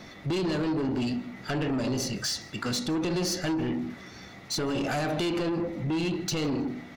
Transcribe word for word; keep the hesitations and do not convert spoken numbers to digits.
B eleven will be one hundred minus six because total is one hundred. So I have taken B ten